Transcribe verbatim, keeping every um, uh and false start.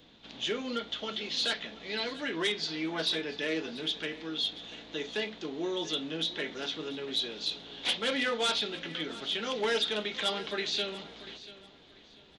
June twenty-second. You know, everybody reads the U S A Today, the newspapers. They think the world's a newspaper. That's where the news is. Maybe you're watching the computer, but you know where it's going to be coming pretty soon?